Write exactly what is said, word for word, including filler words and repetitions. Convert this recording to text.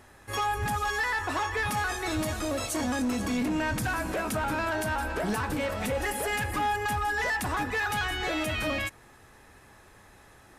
लागे फिर से